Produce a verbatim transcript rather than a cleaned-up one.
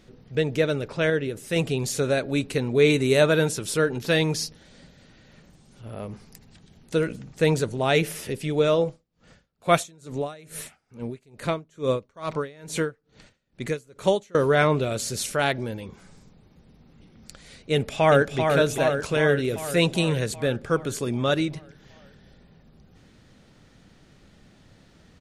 been given the clarity of thinking so that we can weigh the evidence of certain things, um, th- things of life, if you will, questions of life, and we can come to a proper answer because the culture around us is fragmenting. In part, in part because part, that clarity part, of part, thinking part, has part, been purposely muddied.